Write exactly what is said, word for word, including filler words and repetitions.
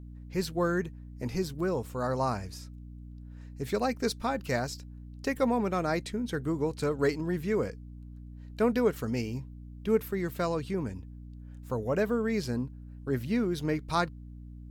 His Word, and His will for our lives. If you like this podcast, take a moment on iTunes or Google to rate and review it. Don't do it for me. Do it for your fellow human. For whatever reason, reviews make podcasts